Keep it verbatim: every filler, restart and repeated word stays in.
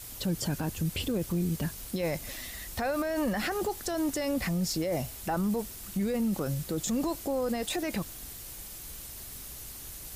절차가 좀 필요해 보입니다. 예. 다음은 한국전쟁 당시에 남북 유엔군 또 중국군의 최대 격